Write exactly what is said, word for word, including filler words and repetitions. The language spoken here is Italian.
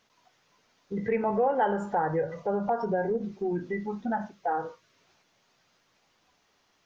Il primo gol allo stadio è stato fatto da Ruud Gul dei Fortuna Sittard.